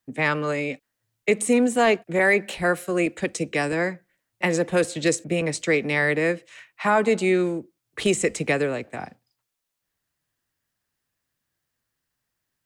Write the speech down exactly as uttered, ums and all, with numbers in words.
family. It seems like very carefully put together as opposed to just being a straight narrative. How did you piece it together like that?